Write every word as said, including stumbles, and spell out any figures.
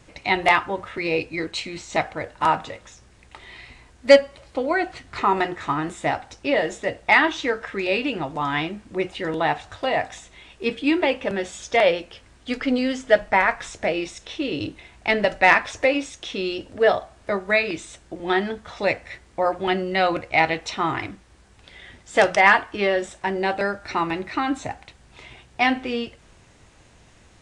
and that will create your two separate objects. The fourth common concept is that as you're creating a line with your left clicks, if you make a mistake, you can use the backspace key, and the backspace key will erase one click or one node at a time. So that is another common concept. And the